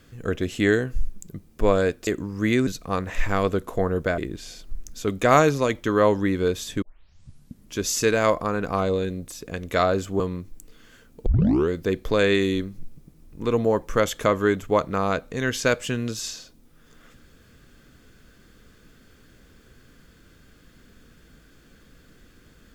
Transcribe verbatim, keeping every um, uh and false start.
or to hear, but it really is on how the cornerback is. So guys like Darrelle Revis, who just sit out on an island, and guys will, or they play a little more press coverage, whatnot, interceptions.